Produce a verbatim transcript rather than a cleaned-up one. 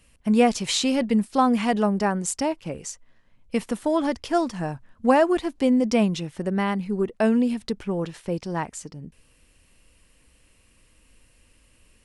And yet if she had been flung headlong down the staircase, if the fall had killed her, where would have been the danger for the man who would only have deplored a fatal accident?